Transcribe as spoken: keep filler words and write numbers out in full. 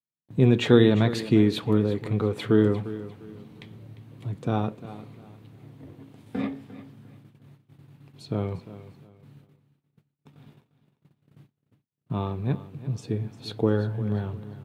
in the Cherry M X keys where they can go through like that. So, um, yep, let's see, square and round.